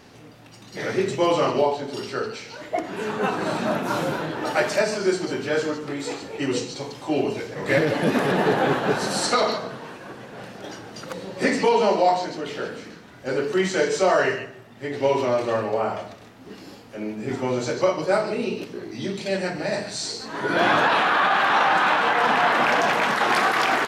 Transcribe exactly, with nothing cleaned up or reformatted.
And a Higgs boson walks into a church. I tested this with a Jesuit priest. He was t- cool with it, okay? So, Higgs boson walks into a church. And the priest said, sorry, Higgs bosons aren't allowed. And Higgs boson said, but without me, you can't have Mass.